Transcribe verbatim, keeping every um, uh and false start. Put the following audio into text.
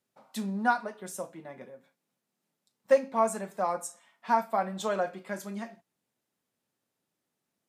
Do not let yourself be negative. Think positive thoughts, have fun, enjoy life, because when you have